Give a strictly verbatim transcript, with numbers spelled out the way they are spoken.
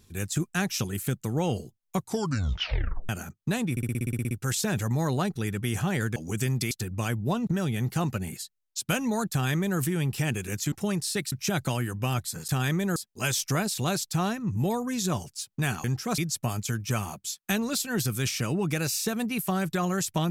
to actually fit the role. According to ninety percent are more likely to be hired within days by one million companies. Spend more time interviewing candidates who point six check all your boxes. Time inter less stress, less time, more results. Now, in trusted sponsored jobs. And listeners of this show will get a seventy-five dollars sponsor